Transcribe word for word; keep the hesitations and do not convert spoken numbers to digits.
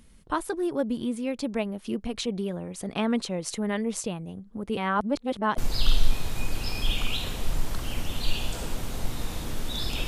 Possibly it would be easier to bring a few picture dealers and amateurs to an understanding with the about